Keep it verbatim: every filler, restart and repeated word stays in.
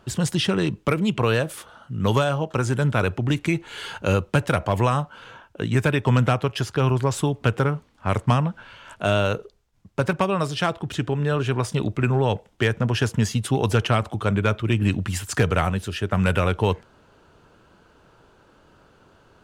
My jsme slyšeli první projev nového prezidenta republiky Petra Pavla. Je tady komentátor Českého rozhlasu Petr Hartmann. Petr Pavel na začátku připomněl, že vlastně uplynulo pět nebo šest měsíců od začátku kandidatury, kdy u Písecké brány, což je tam nedaleko od